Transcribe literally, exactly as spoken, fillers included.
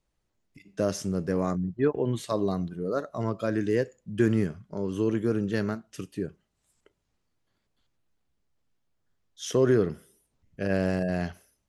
iddiasında devam ediyor. Onu sallandırıyorlar ama Galile'ye dönüyor. O zoru görünce hemen tırtıyor. Soruyorum. Ee,